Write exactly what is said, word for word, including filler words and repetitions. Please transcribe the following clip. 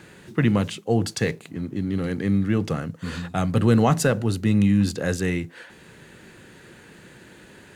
pretty much old tech in, in you know in, in real time. Mm-hmm. Um, but when WhatsApp was being used as a